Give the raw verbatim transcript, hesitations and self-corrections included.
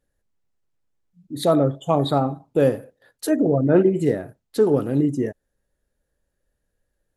上的创伤，对，这个我能理解，这个我能理解。